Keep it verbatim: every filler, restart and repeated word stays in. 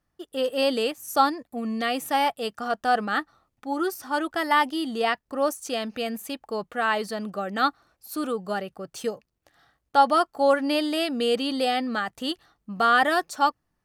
आइएएले सन् उन्नाइस सय एकहत्तरमा पुरुषहरूका लागि ल्याक्रोस च्याम्पियनसिपको प्रायोजन गर्न सुरु गरेको थियो, तब कोर्नेलले मेरिल्यान्डमाथि बाह्र छक